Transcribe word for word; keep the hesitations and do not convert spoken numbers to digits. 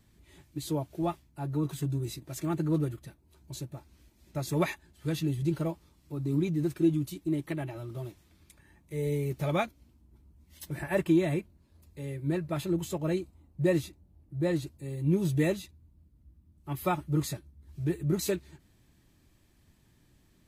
mise waa kuwa gabadh ku soo duubaysid parce que maanta gabadh baa joogta on sait pas taas wax su'aasha la isweydiin karo oo dawladda dadka reejuuti inay ka dhadhacdo doonay ee talabaad waxa arkayahay meel baasha lagu soo qoray Belge Belge news Belge en phare Bruxelles Bruxelles